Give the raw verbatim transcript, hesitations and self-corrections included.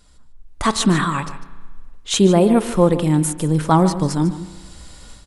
Touch my heart. She laid her foot against Gilliflower's bosom.